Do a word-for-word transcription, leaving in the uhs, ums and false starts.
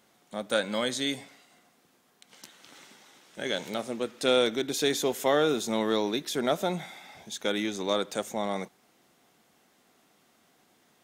Not that noisy. I got nothing but uh, good to say so far. There's no real leaks or nothing. Just got to use a lot of Teflon on the